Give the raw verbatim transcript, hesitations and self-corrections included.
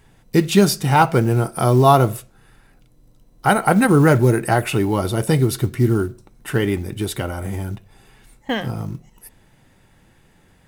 It just happened in a, a lot of, I don't, I've never read what it actually was. I think it was computer trading that just got out of hand. Hmm. Um,